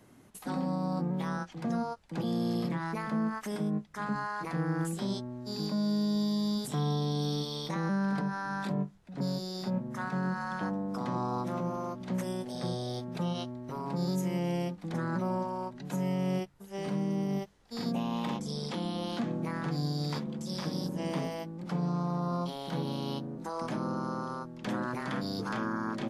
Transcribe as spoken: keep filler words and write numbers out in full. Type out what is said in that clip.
空の見らなく悲しい時代に過去の国でもいつかも続いて消えない傷声届かないわ